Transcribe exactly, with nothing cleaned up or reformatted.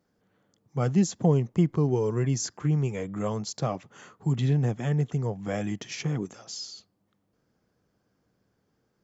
By this point, people were already screaming at ground staff who didn't have anything of value to share with us.